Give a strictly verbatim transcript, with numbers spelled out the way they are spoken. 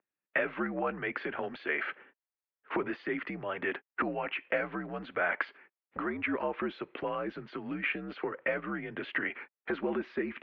Everyone makes it home safe. For the safety-minded who watch everyone's backs, Grainger offers supplies and solutions for every industry, as well as safety